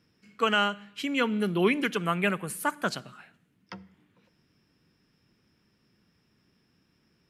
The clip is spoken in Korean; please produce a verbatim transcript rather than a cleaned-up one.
거나 힘이 없는 노인들 좀 남겨놓고 싹 다 잡아가요.